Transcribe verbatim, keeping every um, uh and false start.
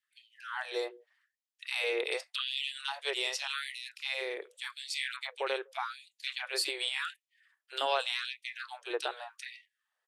darle. Eh, esto es una experiencia, la verdad, que yo considero que por el pago que yo recibía no valía la pena completamente.